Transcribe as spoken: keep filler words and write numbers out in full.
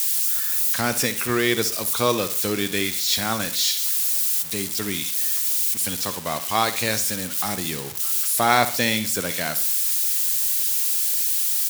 Content Creators of Color thirty-day Challenge, Day three. We're finna talk about podcasting and audio. Five things that I got